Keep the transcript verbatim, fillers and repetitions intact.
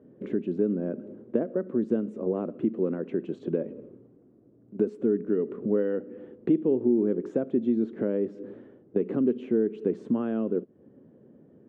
churches in that, that represents a lot of people in our churches today. This third group, where people who have accepted Jesus Christ, they come to church, they smile, they're